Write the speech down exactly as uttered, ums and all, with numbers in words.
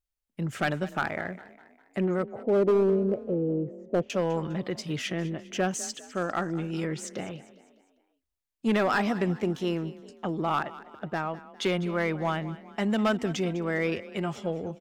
in front of the fire and recording a special meditation just for our New Year's Day. You know, I have been thinking a lot about January first and the month of January in a whole,